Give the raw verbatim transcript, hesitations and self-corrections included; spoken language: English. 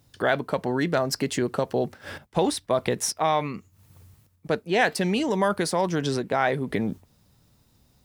grab a couple rebounds, get you a couple post buckets. Um, but yeah, to me, LaMarcus Aldridge is a guy who can